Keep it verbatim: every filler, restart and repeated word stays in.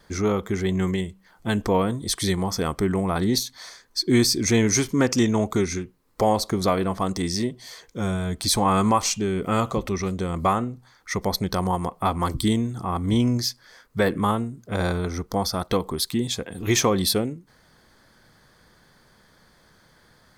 joueurs que je vais nommer un pour un. Excusez-moi, c'est un peu long la liste. Je vais juste mettre les noms que je pense que vous avez dans Fantasy, euh, qui sont à un match de un contre jaune d'un ban. Je pense notamment à, à McGinn, à Mings, Veltman, euh, je pense à Tarkowski, Richarlison.